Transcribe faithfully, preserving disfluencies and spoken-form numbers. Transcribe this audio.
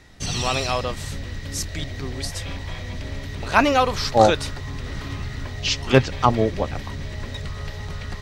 I'm running out of speed boost. I'm running out of Sprit. Oh. Sprit, Ammo, whatever.